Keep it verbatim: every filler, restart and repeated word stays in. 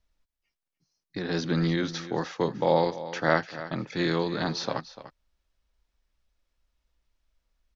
It has been used for football, track and field and soccer.